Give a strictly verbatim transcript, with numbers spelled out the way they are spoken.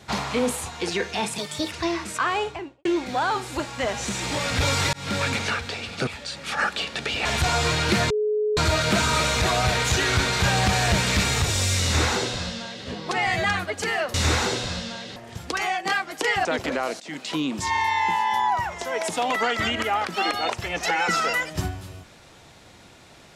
This is your S A T class? I am in love with this. I cannot take the for our kid to be in. We're number two. We're number two. Second out of two teams. That's right, celebrate mediocrity. That's fantastic.